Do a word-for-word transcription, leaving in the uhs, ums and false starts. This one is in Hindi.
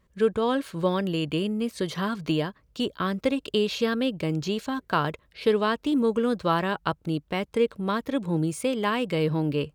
रुडोल्फ वॉन लेडेन ने सुझाव दिया कि आंतरिक एशिया में गंजीफ़ा कार्ड शुरुआती मुगलों द्वारा अपनी पैतृक मातृभूमि से लाए गए होंगे।